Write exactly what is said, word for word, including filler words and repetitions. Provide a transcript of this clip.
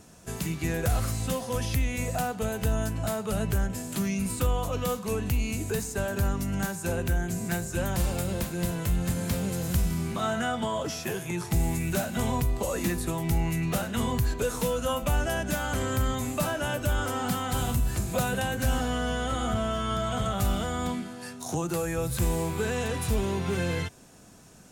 دیگه رقص و خوشی ابداً ابداً تو این سالا گلی به سرم نزدن نزدن. منم عاشقی خوندن و پای تو موندن و به خدا بلدم بلدم بلدم. خدایا توبه توبه